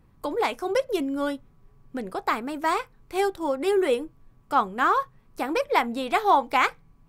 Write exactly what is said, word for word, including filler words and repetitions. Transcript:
cũng lại không biết nhìn người. Mình có tài may vá, thêu thùa điêu luyện, còn nó chẳng biết làm gì ra hồn cả.